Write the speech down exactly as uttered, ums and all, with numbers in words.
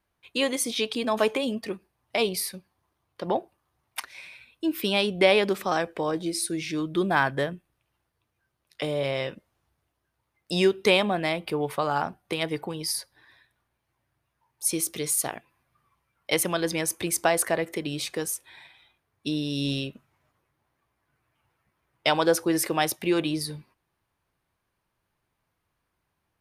E eu decidi que não vai ter intro. É isso, tá bom? Enfim, a ideia do Falar Pode surgiu do nada. É... E o tema, né, que eu vou falar tem a ver com isso. Se expressar. Essa é uma das minhas principais características e é uma das coisas que eu mais priorizo.